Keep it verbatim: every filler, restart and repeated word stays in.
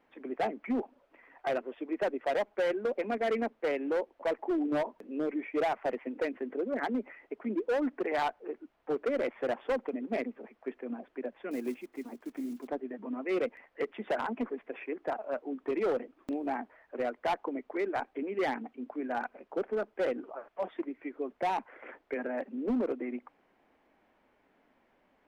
possibilità in più. Hai la possibilità di fare appello e magari in appello qualcuno non riuscirà a fare sentenza entro due anni e quindi oltre a eh, poter essere assolto nel merito, e questa è un'aspirazione legittima che tutti gli imputati devono avere, eh, ci sarà anche questa scelta eh, ulteriore. In una realtà come quella emiliana, in cui la eh, Corte d'Appello ha poste difficoltà per eh, il numero dei ricorsi